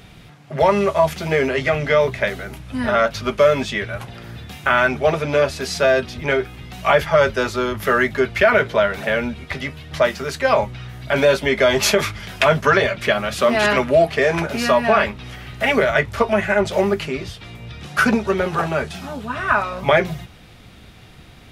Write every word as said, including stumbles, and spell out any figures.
One afternoon, a young girl came in yeah. uh, to the burns unit, and one of the nurses said, you know, I've heard there's a very good piano player in here, and could you play to this girl? And there's me going, I'm brilliant at piano, so I'm yeah. just going to walk in and yeah, start yeah. playing. Anyway, I put my hands on the keys, couldn't remember a note. Oh, wow. My